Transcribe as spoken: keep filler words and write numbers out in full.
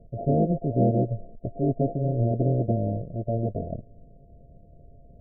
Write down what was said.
The field is deserted, the few people inhabiting the bar are gone abroad.